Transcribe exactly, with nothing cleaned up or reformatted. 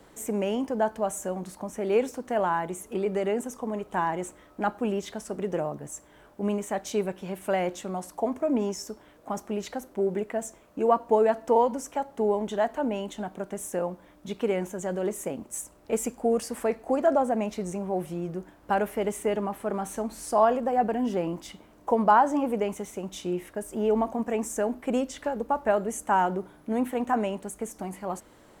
Crescimento da atuação dos conselheiros tutelares e lideranças comunitárias na política sobre drogas. Uma iniciativa que reflete o nosso compromisso com as políticas públicas e o apoio a todos que atuam diretamente na proteção de crianças e adolescentes. Esse curso foi cuidadosamente desenvolvido para oferecer uma formação sólida e abrangente, com base em evidências científicas e uma compreensão crítica do papel do Estado no enfrentamento às questões relacionadas.